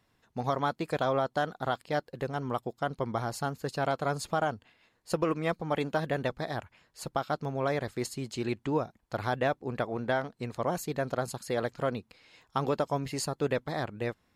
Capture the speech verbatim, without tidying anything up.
menghormati kedaulatan rakyat dengan melakukan pembahasan secara transparan. Sebelumnya, pemerintah dan D P R sepakat memulai revisi Jilid dua terhadap Undang-Undang Informasi dan Transaksi Elektronik. Anggota Komisi satu D P R, Dev